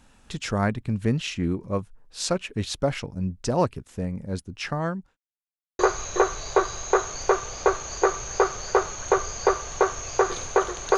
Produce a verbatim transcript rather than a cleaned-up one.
to try to convince you of such a special and delicate thing as the charm